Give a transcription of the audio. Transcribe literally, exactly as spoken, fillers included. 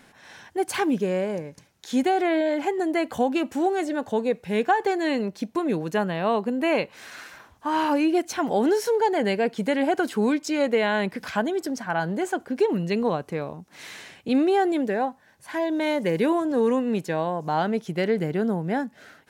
근데 참 이게 기대를 했는데 거기에 부응해지면 거기에 배가 되는 기쁨이 오잖아요. 근데 아, 이게 참 어느 순간에 내가 기대를 해도 좋을지에 대한 그 가늠이 좀 잘 안 돼서 그게 문제인 것 같아요. 임미연 님도요. 삶의 내려온 울음이죠. 마음의 기대를 내려놓으면